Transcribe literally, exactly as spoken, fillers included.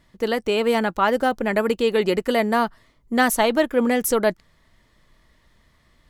இதுல தேவையான பாதுகாப்பு நடவடிக்கைகள் எடுக்கலன்னா நான் சைபர் கிரிமினல்ஸோட